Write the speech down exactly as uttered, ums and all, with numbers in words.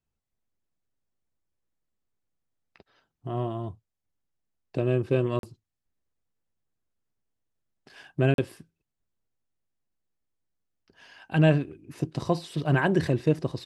اه اه. تمام، فاهم قصدي. ما انا في... انا في التخصص، انا عندي خلفيه في تخصص